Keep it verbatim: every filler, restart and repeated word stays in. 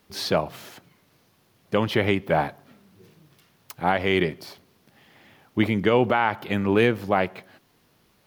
self. Don't you hate that? I hate it. We can go back and live like